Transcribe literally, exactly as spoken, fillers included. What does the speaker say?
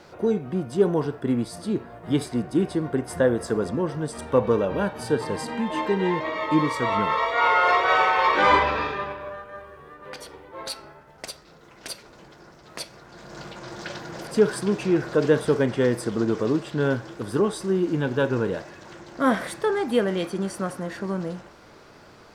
К какой беде может привести, если детям представится возможность побаловаться со спичками или с огнем? В тех случаях, когда все кончается благополучно, взрослые иногда говорят: «Ах, что наделали эти несносные шалуны?